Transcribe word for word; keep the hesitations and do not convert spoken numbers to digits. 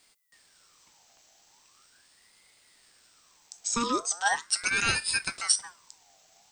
Салют, спорт, тебе нравится эта песня?